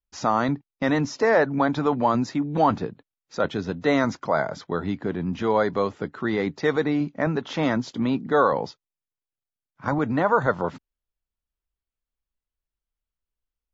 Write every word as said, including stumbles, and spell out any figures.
signed, and instead went to the ones he wanted, such as a dance class where he could enjoy both the creativity and the chance to meet girls. I would never have